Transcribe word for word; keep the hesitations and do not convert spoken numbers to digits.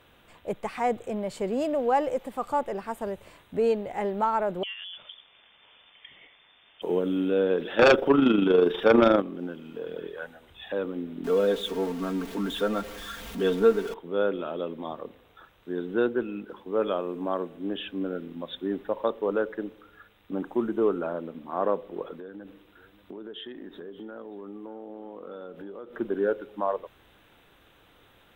اتحاد الناشرين والاتفاقات اللي حصلت بين المعرض والحقيقه كل سنه من يعني الحقيقه من دواعي السرور ان كل سنه بيزداد الاقبال على المعرض، بيزداد الاقبال على المعرض مش من المصريين فقط ولكن من كل دول العالم، عرب واجانب، وده شيء يسعدنا وانه بيؤكد رياده معرض